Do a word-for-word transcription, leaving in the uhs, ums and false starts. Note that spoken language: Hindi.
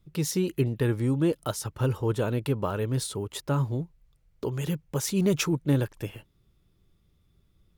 किसी इंटरव्यू में असफल हो जाने के बारे में सोचता हूँ तो मेरे पसीने छूटने लगते हैं।